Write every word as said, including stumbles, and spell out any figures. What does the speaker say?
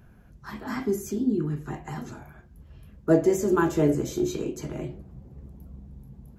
Like, I haven't seen you in forever. But this is my transition shade today.